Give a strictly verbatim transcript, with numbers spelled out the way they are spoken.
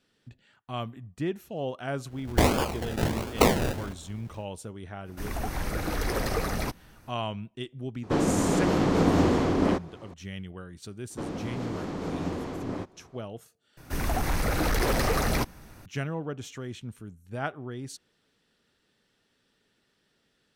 Um, it did fall as we were speculating in our Zoom calls that we had with um, it will be the second weekend of January. So this is January eighth through the twelfth. General registration for that race